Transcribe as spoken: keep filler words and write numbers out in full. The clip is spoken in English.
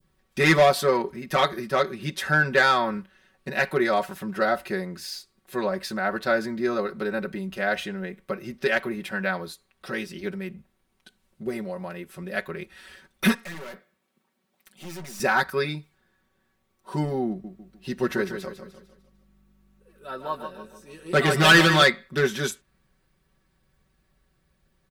Dave also he talked he talked he turned down an equity offer from DraftKings for like some advertising deal, but it ended up being cash in to make. But he, the equity he turned down was crazy. He would have made way more money from the equity. Anyway, he's exactly who he portrays himself. I love that. Like it's not even like there's just